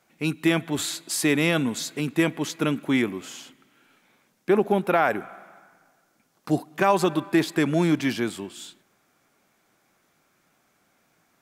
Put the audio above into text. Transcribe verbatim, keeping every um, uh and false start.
em tempos serenos, em tempos tranquilos. Pelo contrário, por causa do testemunho de Jesus.